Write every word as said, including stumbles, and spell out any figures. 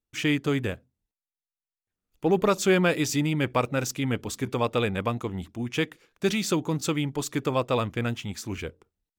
Všeji to jde. Spolupracujeme i s jinými partnerskými poskytovateli nebankovních půjček, kteří jsou koncovým poskytovatelem finančních služeb.